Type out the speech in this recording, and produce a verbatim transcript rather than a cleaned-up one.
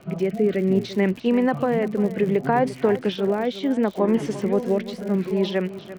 где-то ироничны. Именно поэтому привлекают столько желающих знакомиться с его творчеством ближе.